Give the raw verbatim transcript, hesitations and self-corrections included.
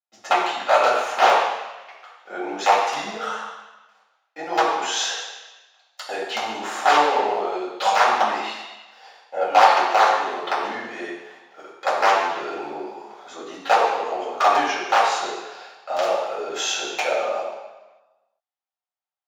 qui à la fois euh, nous attirent et nous repoussent, euh, qui nous font euh, trembler. Hein, là, je parle bien entendu, et euh, pas mal de nos auditeurs l'ont reconnu, je pense à euh, ce qu'a